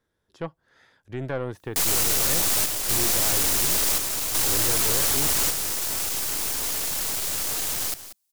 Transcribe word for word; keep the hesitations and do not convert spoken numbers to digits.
그렇죠? 린다 론스테트 연예의 그리가 이 오 년도에